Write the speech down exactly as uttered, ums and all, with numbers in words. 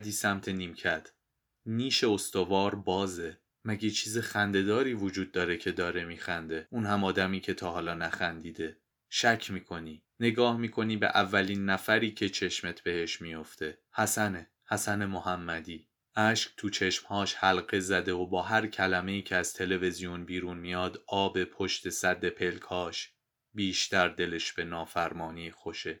دی سمت نیمکت. نیش استوار بازه. مگه چیز خنده‌داری وجود داره که داره میخنده؟ اون هم آدمی که تا حالا نخندیده. شک میکنی. نگاه میکنی به اولین نفری که چشمت بهش میفته. حسنه. حسن محمدی. اشک تو چشمهاش حلقه زده و با هر کلمه‌ای که از تلویزیون بیرون میاد آب پشت سد پلکاش بیشتر دلش به نافرمانی خوشه.